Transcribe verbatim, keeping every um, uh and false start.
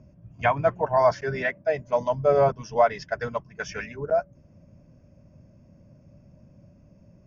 Hi ha una correlació directa entre el nombre d'usuaris que té una aplicació lliure